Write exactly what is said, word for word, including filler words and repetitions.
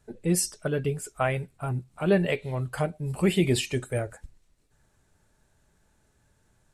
ist allerdings ein an allen Ecken und Kanten brüchiges Stückwerk.